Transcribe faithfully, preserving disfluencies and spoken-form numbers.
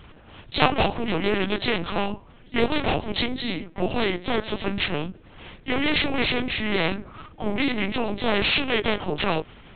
将保护纽约人的健康，也会保护经济不会再次分层。纽约市卫生局员鼓励民众在室内戴口罩，